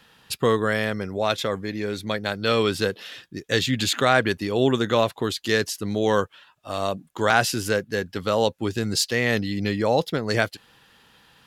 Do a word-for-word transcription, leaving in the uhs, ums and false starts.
program and watch our videos might not know is that, as you described it, the older the golf course gets, the more uh, grasses that that develop within the stand. You know, you ultimately have to